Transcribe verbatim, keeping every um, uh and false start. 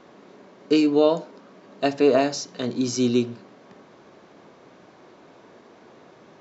AWOL F A S and E Z LINK